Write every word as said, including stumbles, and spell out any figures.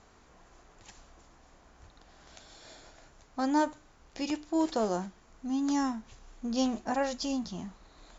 она перепутала меня день рождения